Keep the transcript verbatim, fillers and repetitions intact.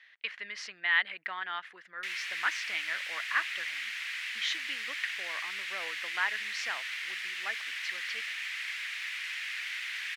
If the missing man had gone off with Maurice the Mustanger or after him, he should be looked for on the road the latter himself would be likely to have taken.